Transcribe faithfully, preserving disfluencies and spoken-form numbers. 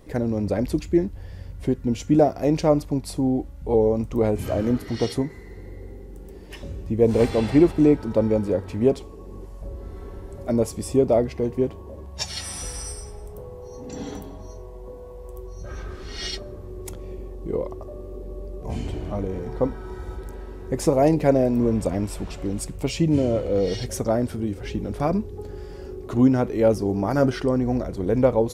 kann er nur in seinem Zug spielen. Fügt einem Spieler einen Schadenspunkt zu und du erhältst einen Lebenspunkt dazu. Die werden direkt auf den Friedhof gelegt und dann werden sie aktiviert. Anders wie es hier dargestellt wird. Ja. Und alle, komm. Hexereien kann er nur in seinem Zug spielen. Es gibt verschiedene äh, Hexereien für die verschiedenen Farben. Grün hat eher so Mana-Beschleunigung, also Länder raus.